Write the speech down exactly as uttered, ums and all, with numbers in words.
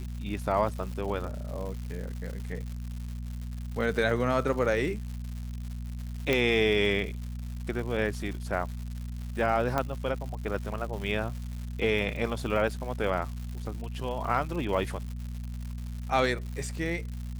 y estaba bastante buena. Ok, ok, ok. Bueno, ¿tenés alguna otra por ahí? Eh, ¿qué te puedo decir? O sea, ya dejando fuera como que el tema de la comida, eh, en los celulares, ¿cómo te va? ¿Usas mucho Android o iPhone? A ver, es que